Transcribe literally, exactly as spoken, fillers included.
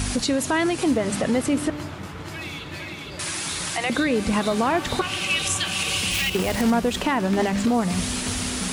but she was finally convinced that Missy and agreed to have a large party at her mother's cabin the next morning.